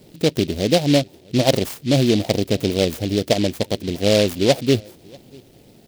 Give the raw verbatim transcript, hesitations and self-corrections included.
اعتقدها. دعنا نعرف ما هي محركات الغاز، هل هي تعمل فقط بالغاز لوحده